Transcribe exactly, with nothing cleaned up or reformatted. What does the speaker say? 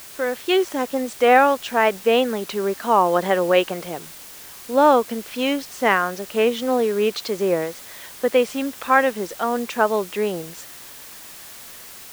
For a few seconds, Darryl tried vainly to recall what had awakened him. Low, confused sounds occasionally reached his ears, but they seemed part of his own troubled dreams.